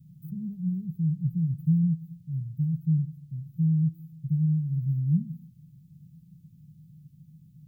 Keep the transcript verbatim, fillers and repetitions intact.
Some got married, so if there's a twin, I adopted uh, her daughter as my own.